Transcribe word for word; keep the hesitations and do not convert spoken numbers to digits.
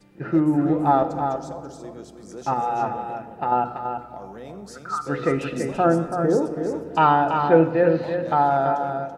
who uh, uh, uh, uh, conversation turns to. Uh, so this uh,